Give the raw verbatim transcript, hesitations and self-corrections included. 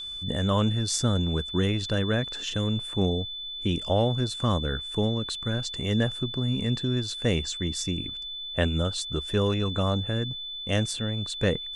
And on his Son with rays direct shone full, he all his Father full expressed ineffably into his face received, and thus the filial Godhead answering spake.